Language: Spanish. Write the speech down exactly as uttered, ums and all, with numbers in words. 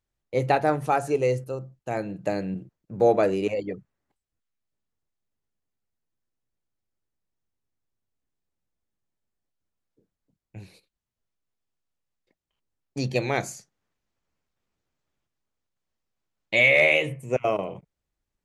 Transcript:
Está tan fácil esto, tan, tan boba, diría yo. ¿Y qué más? Eso.